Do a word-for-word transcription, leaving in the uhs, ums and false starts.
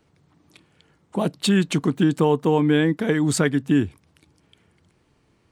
こっちちくてとうとう面会うさぎて